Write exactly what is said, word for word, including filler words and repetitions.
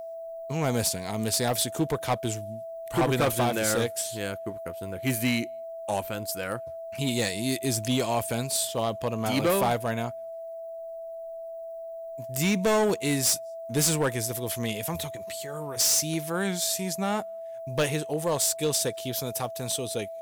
Who am I missing? I'm missing obviously Cooper Kupp is probably not five to six. Yeah, Cooper Kupp's in there. He's the offense there. He yeah he is the offense. So I put him at like five right now. Debo is. This is where it gets difficult for me. If I'm talking pure receivers, he's not. But his overall skill set keeps him in the top ten. So it's like